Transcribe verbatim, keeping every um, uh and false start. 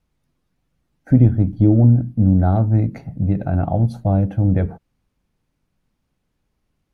Für die Region Nunavik wird eine Ausweitung der